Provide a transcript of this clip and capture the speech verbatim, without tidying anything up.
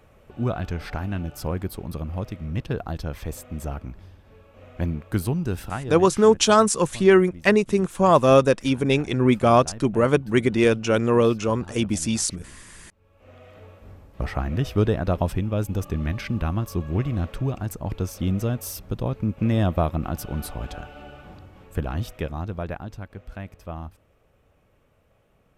uralte steinerne Zeuge zu unseren heutigen Mittelalterfesten sagen. Wenn gesunde, freie There was no chance of hearing anything further that evening in regard to Brevet Brigadier General John A B C Smith. Wahrscheinlich würde er darauf hinweisen, dass den Menschen damals sowohl die Natur als auch das Jenseits bedeutend näher waren als uns heute. Vielleicht gerade, weil der Alltag geprägt war